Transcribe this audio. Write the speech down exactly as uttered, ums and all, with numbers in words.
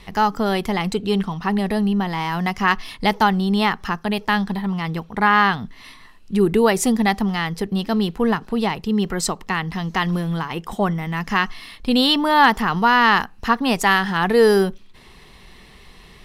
ก็เคยแถลงจุดยืนของพรรคในเรื่องนี้มาแล้วนะคะและตอนนี้เนี่ยพรรคก็ได้ตั้งคณะทำงานยกร่างอยู่ด้วยซึ่งคณะทำงานชุดนี้ก็มีผู้หลักผู้ใหญ่ที่มีประสบการณ์ทางการเมืองหลายคนนะคะทีนี้เมื่อถามว่าพรรคเนี่ยจะหารือ